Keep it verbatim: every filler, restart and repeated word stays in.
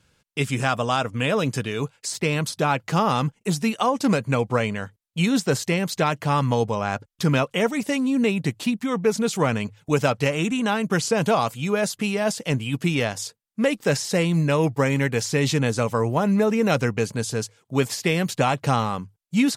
If you have a lot of mailing to do, Stamps dot com is the ultimate no-brainer. Use the Stamps dot com mobile app to mail everything you need to keep your business running with up to eighty-nine percent off U S P S and U P S. Make the same no-brainer decision as over one million other businesses with Stamps dot com. Use